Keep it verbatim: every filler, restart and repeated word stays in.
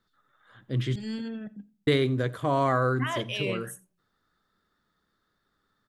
and she's mm. saying the cards that into is, her.